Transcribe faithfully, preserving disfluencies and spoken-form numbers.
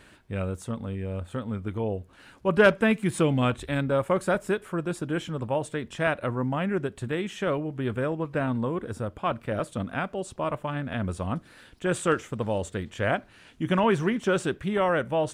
Yeah, that's certainly uh, certainly the goal. Well, Deb, thank you so much. And, uh, folks, that's it for this edition of the Vol State Chat. A reminder that today's show will be available to download as a podcast on Apple, Spotify, and Amazon. Just search for the Vol State Chat. You can always reach us at P R at vol